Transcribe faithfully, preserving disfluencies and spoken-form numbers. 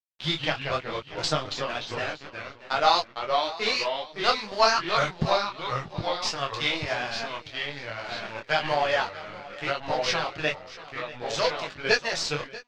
qui est carbone. Alors, alors, et nomme-moi un point, un point qui s'en vient vers Montréal. Vers Mont-Champlain. Nous autres, qui devenaient ça.